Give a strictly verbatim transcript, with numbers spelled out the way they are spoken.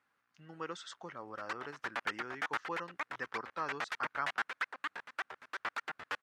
Numerosos colaboradores del periódico fueron deportados a campo.